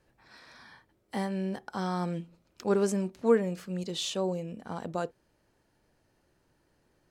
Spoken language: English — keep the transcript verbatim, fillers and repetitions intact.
And um, what was important for me to show in uh, about